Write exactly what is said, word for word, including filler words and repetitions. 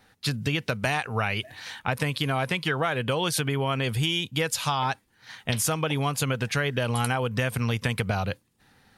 to get the bat right. I think, you know, I think you're right. Adolis would be one. If he gets hot and somebody wants him at the trade deadline, I would definitely think about it.